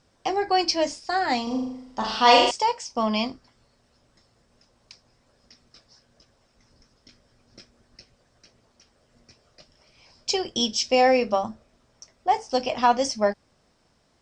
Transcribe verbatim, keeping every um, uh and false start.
and we're going to assign the highest exponent to each variable. Let's look at how this works.